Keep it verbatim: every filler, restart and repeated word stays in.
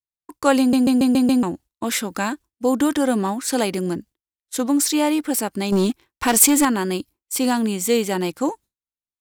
कलिंगआव अश'कआ बौद्ध धोरोमाव सोलायदोंमोन, सुबुंस्रियारि फोसाबनायनि फारसे जानानै सिगांनि जै जानायखौ